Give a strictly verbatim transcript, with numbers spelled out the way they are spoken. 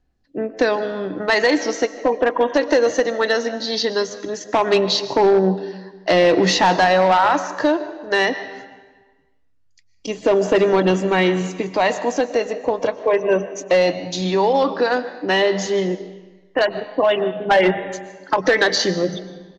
Então, mas é isso, você compra com certeza cerimônias indígenas, principalmente com é, o chá da ayahuasca, né? Que são cerimônias mais espirituais, com certeza encontra coisas é, de yoga, né? De tradições mais alternativas.